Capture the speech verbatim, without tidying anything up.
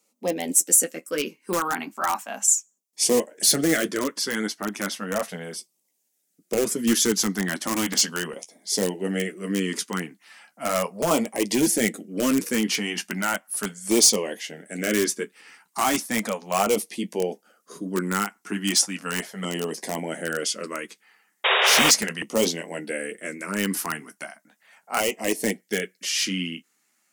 women specifically who are running for office. So something I don't say on this podcast very often is both of you said something I totally disagree with. So let me let me explain. Uh, one, I do think one thing changed, but not for this election, and that is that I think a lot of people who were not previously very familiar with Kamala Harris are like, she's going to be president one day, and I am fine with that. I, I think that she